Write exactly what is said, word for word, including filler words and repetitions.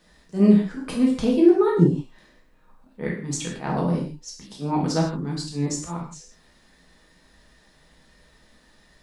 Then who can have taken the money? Muttered Mister Calloway, speaking what was uppermost in his thoughts.